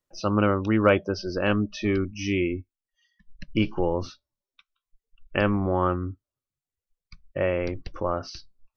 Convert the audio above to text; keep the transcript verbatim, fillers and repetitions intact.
So I'm going to rewrite this as M two G equals M one A plus